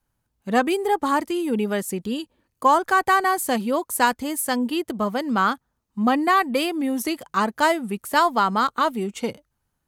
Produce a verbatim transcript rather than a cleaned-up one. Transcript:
Rabindra Bharati university, કોલકાતાના સહયોગ સાથે સંગીત ભવનમાં મન્ના ડે મ્યુઝિક આર્કાઇવ વિકસાવવામાં આવ્યું છે.